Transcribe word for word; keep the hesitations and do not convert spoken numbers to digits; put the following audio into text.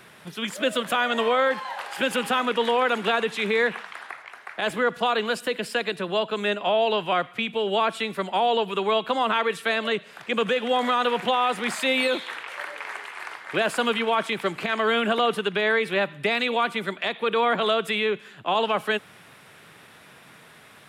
So we spent some time in the Word, spent some time with the Lord. I'm glad that you're here. As we're applauding, let's take a second to welcome in all of our people watching from all over the world. Come on, High Ridge family. Give them a big warm round of applause. We see you. We have some of you watching from Cameroon. Hello to the Berries. We have Danny watching from Ecuador. Hello to you. All of our friends.